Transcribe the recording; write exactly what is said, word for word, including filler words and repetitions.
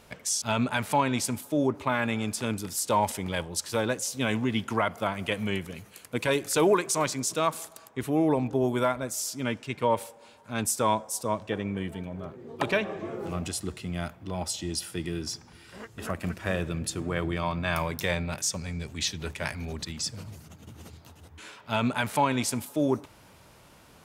Um, and finally, some forward planning in terms of staffing levels. So let's, you know, really grab that and get moving. Okay, so all exciting stuff. If we're all on board with that, let's, you know, kick off and start start getting moving on that. Okay. And I'm just looking at last year's figures. If I compare them to where we are now, again, that's something that we should look at in more detail. Um, and finally, some forward